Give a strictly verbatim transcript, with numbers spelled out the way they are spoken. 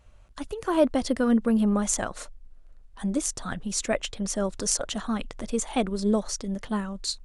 I think I had better go and bring him myself." And this time he stretched himself to such a height that his head was lost in the clouds.